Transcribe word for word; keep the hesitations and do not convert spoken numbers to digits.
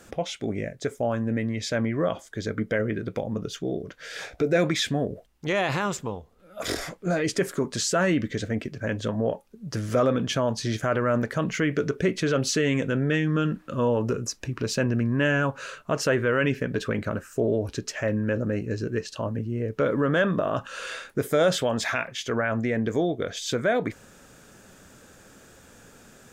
possible yet to find them in your semi-rough because they'll be buried at the bottom of the sward. But they'll be small. Yeah, how small? It's difficult to say because I think it depends on what development chances you've had around the country. But the pictures I'm seeing at the moment, or that people are sending me now, I'd say they're anything between kind of four to ten millimetres at this time of year. But remember, the first ones hatched around the end of August, so they'll be